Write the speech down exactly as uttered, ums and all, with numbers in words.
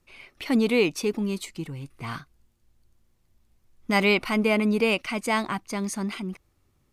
편의를 제공해 주기로 했다. 나를 반대하는 일에 가장 앞장선 한